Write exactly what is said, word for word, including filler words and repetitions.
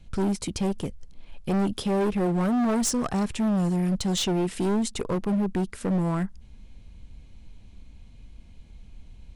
pleased to take it, and he carried her one morsel after another until she refused to open her beak for more.